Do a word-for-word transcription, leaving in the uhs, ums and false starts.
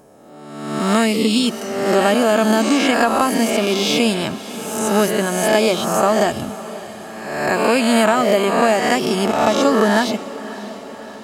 Но и вид говорил о равнодушии к опасностям и лишениям, свойственным настоящим солдатам. Какой генерал далеко от атаки не предпочел бы наших